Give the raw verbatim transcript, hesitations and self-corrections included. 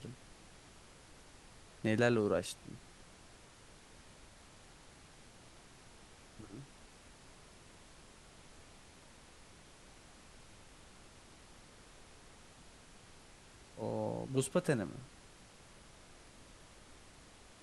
Nelerle uğraştın? Hı hı. O buz pateni mi?